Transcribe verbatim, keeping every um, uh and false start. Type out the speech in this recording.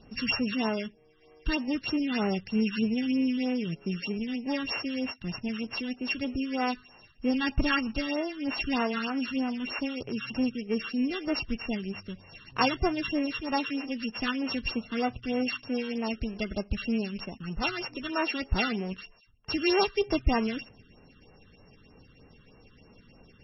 Wysiedziałem. Tak wyczyniała jakieś dziwne miny, jakieś dziwne głosy, straszne rzeczy jakieś robiła. Ja naprawdę myślałam, że ja muszę iść do jakiegoś innego specjalisty. Ale pomyśleliśmy razem z rodzicami, że psycholog to jest najpierw dobre pieniądze. A pomysł, który może pomóc. Czyli jaki to pomysł?